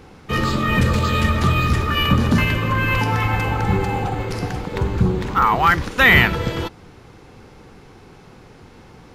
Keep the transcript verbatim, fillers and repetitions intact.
Oh, I'm thin.